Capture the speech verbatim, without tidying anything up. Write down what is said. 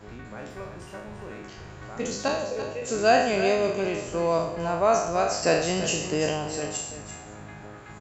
переставьте заднее левое колесо на ваз двадцать один четырнадцать